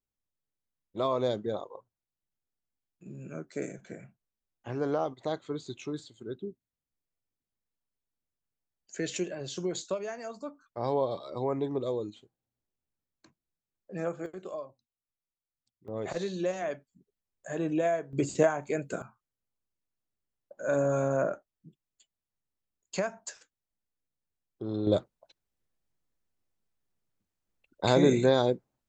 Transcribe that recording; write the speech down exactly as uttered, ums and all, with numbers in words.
لا هو لاعب بيلعب آه. مم، اوكي اوكي. هل اللاعب بتاعك فيرست تشويس في فرقته؟ في الشو... سوبر ستار يعني قصدك؟ آه، هو هو النجم الاول في. اللي هو فرقته اه. هل نايس. اللاعب هل اللاعب بتاعك انت آه كات؟ لا. هل اوكي. اللاعب